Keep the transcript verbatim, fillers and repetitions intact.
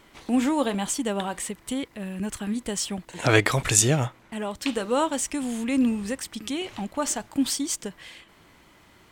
Bonjour et merci d'avoir accepté euh, notre invitation. Avec grand plaisir. Alors tout d'abord, est-ce que vous voulez nous expliquer en quoi ça consiste